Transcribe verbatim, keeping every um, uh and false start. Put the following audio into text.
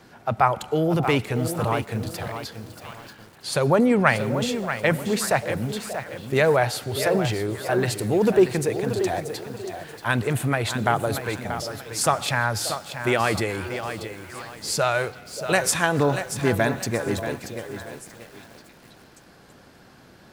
about all the beacons that I can detect. So when you range, every second, the O S will send you a list of all the beacons it can detect and information about those beacons, such as the I D. So let's handle the event to get these beacons.